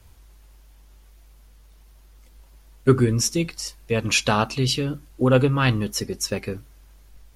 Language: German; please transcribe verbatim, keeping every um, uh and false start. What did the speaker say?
Begünstigt werden staatliche oder gemeinnützige Zwecke.